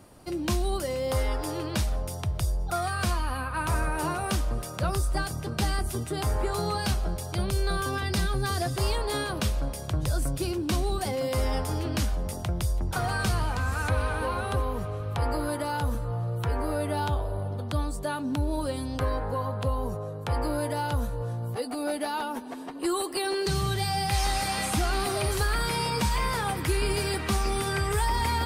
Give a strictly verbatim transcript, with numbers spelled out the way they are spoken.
moving. Oh, don't stop the past will trip you up. You know right now how to be now. Just keep moving. Oh, figure it out, figure it out, but don't stop moving. Go, go, go, figure it out, figure it out. You can do